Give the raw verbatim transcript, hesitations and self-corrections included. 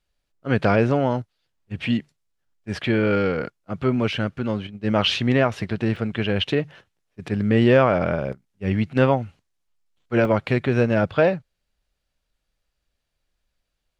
Non, mais t'as raison, hein. Et puis, c'est ce que, un peu, moi, je suis un peu dans une démarche similaire. C'est que le téléphone que j'ai acheté, c'était le meilleur euh, il y a huit neuf ans. Je peux l'avoir quelques années après.